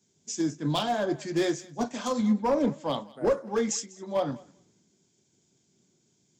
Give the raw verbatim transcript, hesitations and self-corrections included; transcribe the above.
Is that my attitude is, what the hell are you running from? Right. What race are you running from?